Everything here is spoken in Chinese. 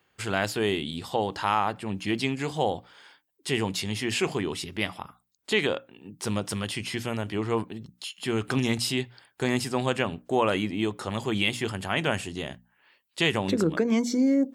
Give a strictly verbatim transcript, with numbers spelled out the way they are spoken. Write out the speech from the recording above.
十来岁以后，他这种绝经之后，这种情绪是会有些变化。这个怎么怎么去区分呢？比如说，就是更年期，更年期综合症过了一有可能会延续很长一段时间。这种这个更年期